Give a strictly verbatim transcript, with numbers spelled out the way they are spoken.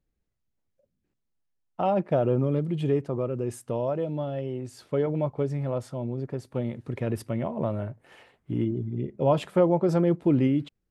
Ah, cara, eu não lembro direito agora da história, mas foi alguma coisa em relação à música espanhola, porque era espanhola, né? E eu acho que foi alguma coisa meio política.